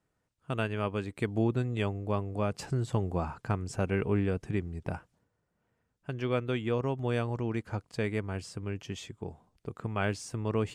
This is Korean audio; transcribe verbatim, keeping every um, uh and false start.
하나님 아버지께 모든 영광과 찬송과 감사를 올려드립니다. 한 주간도 여러 모양으로 우리 각자에게 말씀을 주시고 또 그 말씀으로